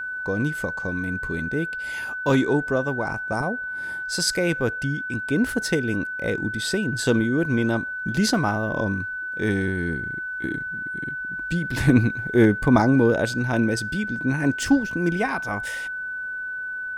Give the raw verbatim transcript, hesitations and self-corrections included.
Gunny for at komme med en pointe, ikke? Og i Oh Brother, Where Art Thou, så skaber de en genfortælling af Odysseen, som i øvrigt minder lige så meget om øh, øh, Bibelen øh, på mange måder. Altså den har en masse Bibel, den har en tusind milliarder